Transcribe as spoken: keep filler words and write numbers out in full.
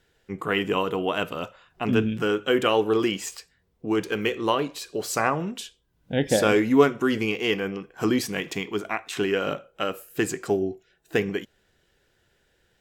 graveyard or whatever, and mm. the, the Odal released would emit light or sound. Okay. So you weren't breathing it in and hallucinating. It was actually a, a physical thing that